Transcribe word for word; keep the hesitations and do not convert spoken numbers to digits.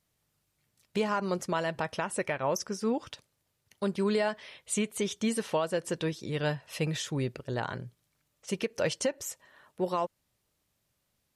Wir haben uns mal ein paar Klassiker rausgesucht und Julia sieht sich diese Vorsätze durch ihre Feng Shui-Brille an. Sie gibt euch Tipps, worauf